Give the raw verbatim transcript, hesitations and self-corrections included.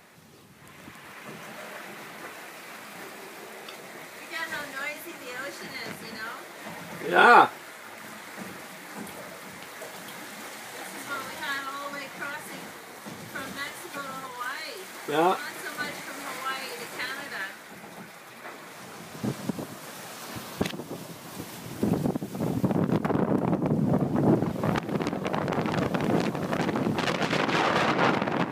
You got how noisy the ocean is, you know? Yeah. This is what we had all the way crossing from Mexico to Hawaii. Yeah. Not so much from Hawaii to Canada.